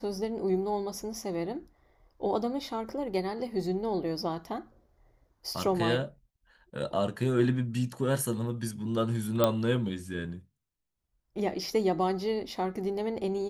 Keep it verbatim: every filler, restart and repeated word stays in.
Sözlerin uyumlu olmasını severim. O adamın şarkıları genelde hüzünlü oluyor zaten. Stromae. Arkaya e, arkaya öyle bir beat koyarsan ama biz bundan hüzünü anlayamayız yani. Ya işte yabancı şarkı dinlemenin en iyi